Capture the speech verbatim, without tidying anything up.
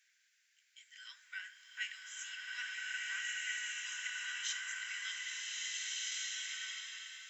In the long run, I don't see what the past and most emissions do not do.